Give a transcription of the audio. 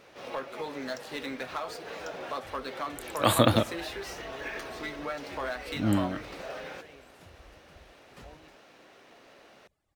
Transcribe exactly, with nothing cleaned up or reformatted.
for calling a kid in the house, but for the con for the issues, we went for a kid mm. farm.